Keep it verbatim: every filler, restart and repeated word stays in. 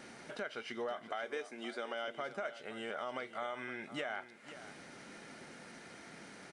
Touch. I should go out and buy this and use it on my iPod Touch. And you, I'm like, um, yeah.